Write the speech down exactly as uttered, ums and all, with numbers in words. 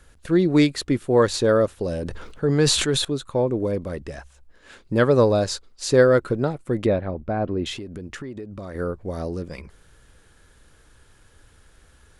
Three weeks before Sarah fled, her mistress was called away by death. Nevertheless, Sarah could not forget how badly she had been treated by her while living.